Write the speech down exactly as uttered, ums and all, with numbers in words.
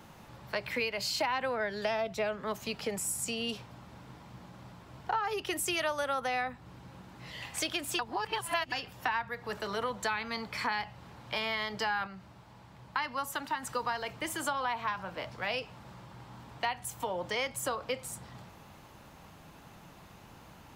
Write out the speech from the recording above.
If I create a shadow or a ledge, I don't know if you can see. Oh, you can see it a little there. So you can see what is that white fabric with a little diamond cut. And um, I will sometimes go by like, this is all I have of it, right? That's folded, so it's